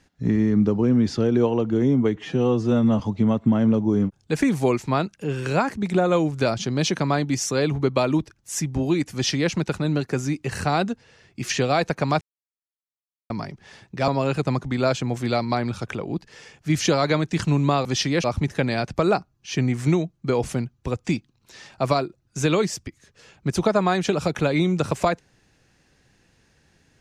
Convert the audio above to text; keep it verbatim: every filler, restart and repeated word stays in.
מדברים מישראל ליאור לגויים, בהקשר הזה אנחנו כמעט מים לגויים. לפי וולפמן, רק בגלל העובדה שמשק המים בישראל הוא בבעלות ציבורית ושיש מתכנן מרכזי אחד, אפשרה את הקמת המים. גם המערכת המקבילה שמובילה מים לחקלאות, ואפשרה גם את תכנון מר ושיש רק מתקני ההתפלה, שנבנו באופן פרטי. אבל זה לא הספיק. מצוקת המים של החקלאים דחפה את